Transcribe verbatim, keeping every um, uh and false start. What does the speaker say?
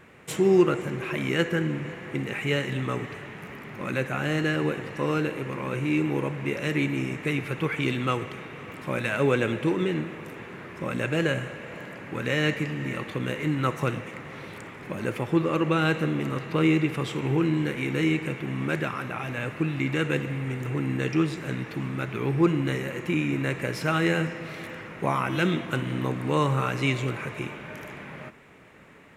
صورة حية من إحياء الموتى. قال تعالى: وإذ قال إبراهيم رب أرني كيف تحيي الموتى قال أولم تؤمن قال بلى ولكن ليطمئن قلبي قال فخذ أربعة من الطير فصرهن إليك ثم اجعل على كل جبل منهن جزءا ثم ادعهن يأتينك سعيا واعلم أن الله عزيز حكيم.